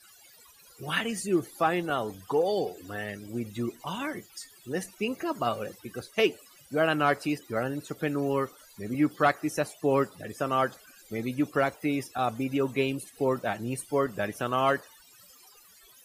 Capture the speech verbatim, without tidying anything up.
What is your final goal, man, with your art? Let's think about it, because hey, you are an artist, you are an entrepreneur, maybe you practice a sport, that is an art. Maybe you practice a video game sport, an e-sport, that is an art.